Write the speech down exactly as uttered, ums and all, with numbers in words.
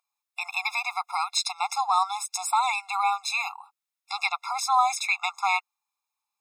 An innovative approach to mental wellness designed around you. You'll get a personalized treatment plan.